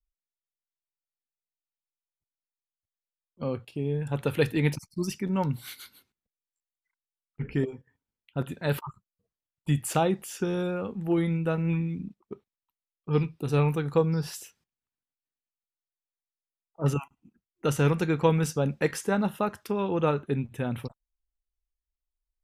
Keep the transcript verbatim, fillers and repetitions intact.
Okay. Hat er vielleicht irgendetwas zu sich genommen? Okay. Hat ihn einfach die Zeit, äh, wo ihn dann, run- dass er runtergekommen ist, also dass er runtergekommen ist, war ein externer Faktor oder intern von?